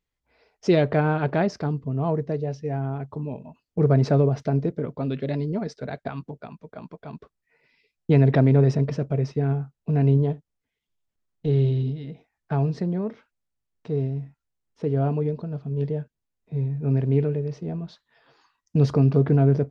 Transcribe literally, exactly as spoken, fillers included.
Sí, acá, acá es campo, ¿no? Ahorita ya se ha como urbanizado bastante, pero cuando yo era niño esto era campo, campo, campo, campo. Y en el camino decían que se aparecía una niña y a un señor que se llevaba muy bien con la familia, eh, don Hermilo le decíamos, nos contó que una vez le